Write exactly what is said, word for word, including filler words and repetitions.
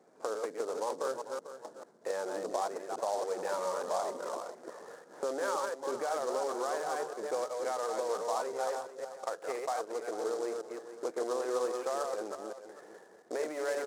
perfect to the bumper, and the body sits all the way down on our body mount. So now we've got our lowered ride height, we've got, got our lowered body height, our K five is looking really, looking really, really sharp, and maybe ready